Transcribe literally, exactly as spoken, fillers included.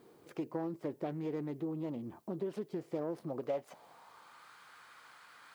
Koncert Mire Medunjanin održat će se osmog decembra.